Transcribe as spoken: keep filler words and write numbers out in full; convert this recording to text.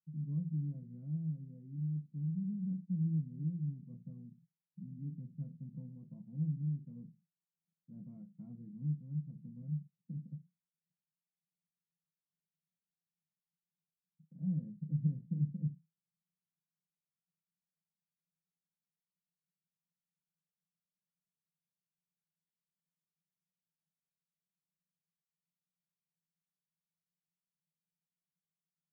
gosto de viajar, e aí meus planos é viajar com a família mesmo, passar um, um dia, quem sabe, comprar um motorhome, né? E acaba levar a casa junto, né? Sabe como é? É.